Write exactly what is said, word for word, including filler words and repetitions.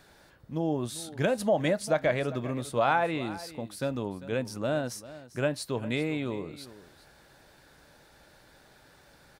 Nos grandes momentos da carreira do Bruno Soares, conquistando grandes lãs, grandes torneios,